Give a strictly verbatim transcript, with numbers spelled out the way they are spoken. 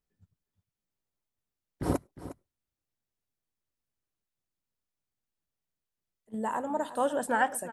لا انا ما رحتهاش، بس انا عكسك.